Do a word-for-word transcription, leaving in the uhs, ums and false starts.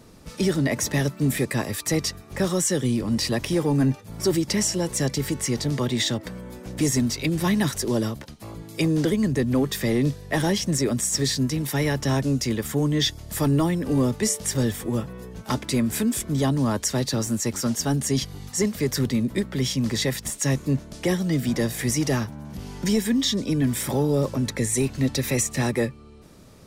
Ihren Experten für Kfz, Karosserie und Lackierungen sowie Tesla-zertifiziertem Bodyshop. Wir sind im Weihnachtsurlaub. In dringenden Notfällen erreichen Sie uns zwischen den Feiertagen telefonisch von neun Uhr bis zwölf Uhr. Ab dem fünften Januar zweitausendsechsundzwanzig sind wir zu den üblichen Geschäftszeiten gerne wieder für Sie da. Wir wünschen Ihnen frohe und gesegnete Festtage.